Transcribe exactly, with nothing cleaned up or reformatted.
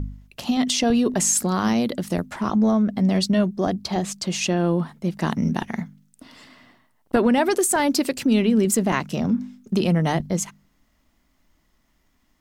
can't show you a slide of their problem, and there's no blood test to show they've gotten better. But whenever the scientific community leaves a vacuum, the internet is